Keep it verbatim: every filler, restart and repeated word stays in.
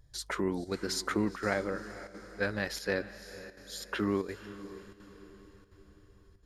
Screw with a screwdriver. Then I said, screw it.